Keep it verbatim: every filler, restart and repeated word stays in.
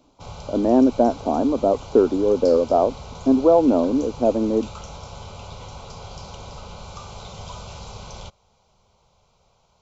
a man at that time about thirty or thereabouts, and well known as having made